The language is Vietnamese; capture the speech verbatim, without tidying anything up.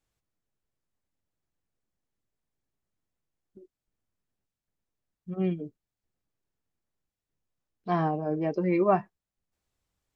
Ừ. À rồi giờ tôi hiểu rồi.